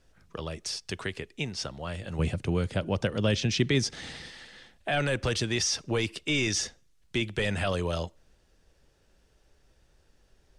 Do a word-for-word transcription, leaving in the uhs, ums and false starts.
relates to cricket in some way, and we have to work out what that relationship is. Our Nerd Pledger this week is Big Ben Halliwell.